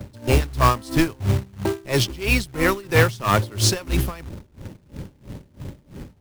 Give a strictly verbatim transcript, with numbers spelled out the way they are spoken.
and Tom's too. As Jay's barely there stocks are seventy-five